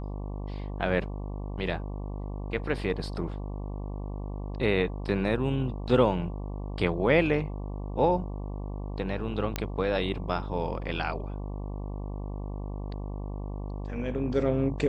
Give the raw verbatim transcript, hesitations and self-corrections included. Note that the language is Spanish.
A ver, mira, ¿qué prefieres tú? Eh, ¿tener un dron que huele o tener un dron que pueda ir bajo el agua? Tener un dron que